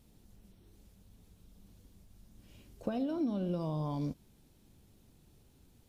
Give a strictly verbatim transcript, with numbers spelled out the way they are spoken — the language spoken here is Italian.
Quello non l'ho